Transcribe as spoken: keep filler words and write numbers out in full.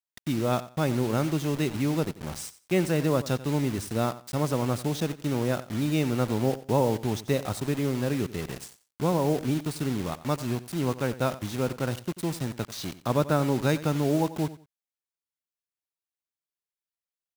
は パイ のランド上で利用ができます。現在ではチャットのみですが、様々なソーシャル機能やミニゲームなども ワワ を通して遊べるようになる予定です。ワワ をミートするには、まずよっつに分かれたビジュアルからひとつを選択し、アバターの外観の大枠を